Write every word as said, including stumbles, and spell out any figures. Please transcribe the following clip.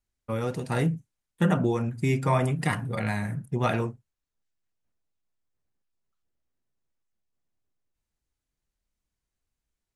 Trời ơi, tôi thấy rất là buồn khi coi những cảnh gọi là như vậy luôn.